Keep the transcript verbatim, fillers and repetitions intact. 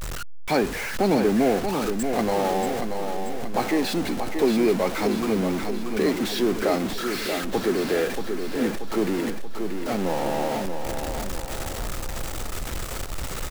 はい、なのでもう、あのー、バケーションといえばカンクンに行っていっしゅうかんホテルでゆっくりあのー